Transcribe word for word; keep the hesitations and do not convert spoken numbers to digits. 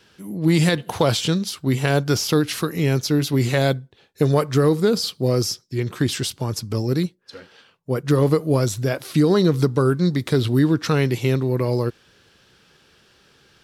we had questions. We had to search for answers. We had, and what drove this was the increased responsibility. That's right. What drove it was that feeling of the burden because we were trying to handle it all our